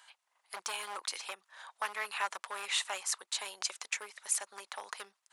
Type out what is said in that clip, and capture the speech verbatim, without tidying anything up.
and Dan looked at him, wondering how the boyish face would change if the truth was suddenly told him.